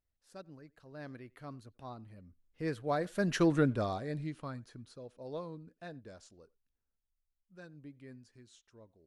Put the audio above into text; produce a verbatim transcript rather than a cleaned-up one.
Suddenly, calamity comes upon him. His wife and children die, and he finds himself alone and desolate. Then begins his struggle.